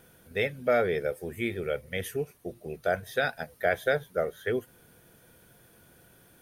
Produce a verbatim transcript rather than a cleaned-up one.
Dent va haver de fugir durant mesos, ocultant-se en cases dels seus cosins.